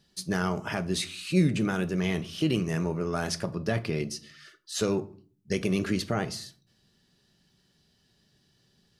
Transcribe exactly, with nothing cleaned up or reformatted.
now have this huge amount of demand hitting them over the last couple of decades, so they can increase price.